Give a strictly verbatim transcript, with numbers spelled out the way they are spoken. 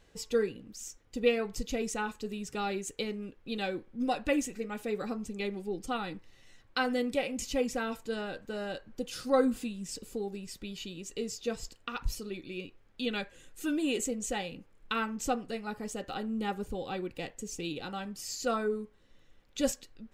dreams to be able to chase after these guys in, you know, my, basically my favourite hunting game of all time. And then getting to chase after the the trophies for these species is just absolutely, you know, for me it's insane. And something, like I said, that I never thought I would get to see. And I'm so just